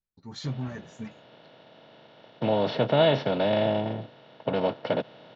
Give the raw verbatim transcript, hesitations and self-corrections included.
どうしようもないですね。もう仕方ないですよね。こればっかり。